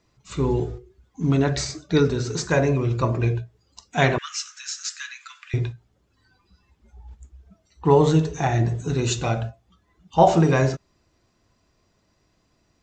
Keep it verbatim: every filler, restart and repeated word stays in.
few minutes till this scanning will complete. And once this scanning complete, close it and restart. Hopefully guys,